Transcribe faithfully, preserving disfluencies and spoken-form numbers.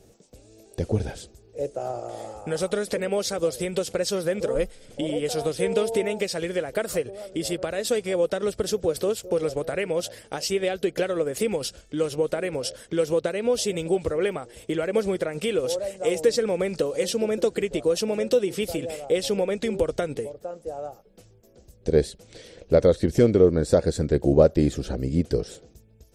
¿Te acuerdas? Nosotros tenemos a doscientos presos dentro, ¿eh? Y esos doscientos tienen que salir de la cárcel. Y si para eso hay que votar los presupuestos, pues los votaremos. Así de alto y claro lo decimos. Los votaremos. Los votaremos sin ningún problema. Y lo haremos muy tranquilos. Este es el momento. Es un momento crítico. Es un momento difícil. Es un momento importante. tres. La transcripción de los mensajes entre Kubati y sus amiguitos.